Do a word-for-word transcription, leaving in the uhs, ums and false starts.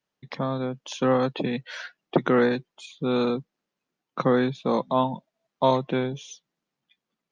Causality degrades the cortisol on Odysseus.